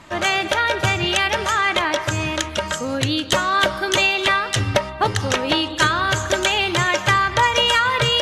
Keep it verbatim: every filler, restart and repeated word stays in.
कोई काख मेला, कोई